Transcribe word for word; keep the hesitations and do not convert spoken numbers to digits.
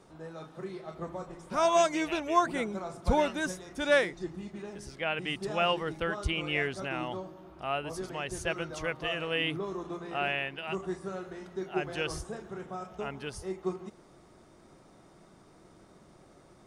How long have you been working toward this today? This has got to be twelve or thirteen years now. Uh, this is my seventh trip to Italy, uh, and I'm, I'm just, I'm just